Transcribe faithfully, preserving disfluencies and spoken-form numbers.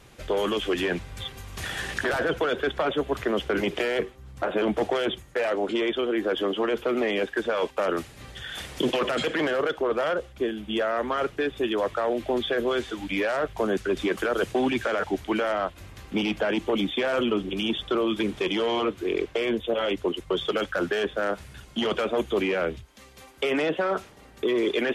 a todos los oyentes. Gracias por este espacio porque nos permite hacer un poco de pedagogía y socialización sobre estas medidas que se adoptaron. Importante primero recordar que el día martes se llevó a cabo un consejo de seguridad con el presidente de la República, la cúpula militar y policial, los ministros de Interior, de Defensa y por supuesto la alcaldesa y otras autoridades. En esa, eh, en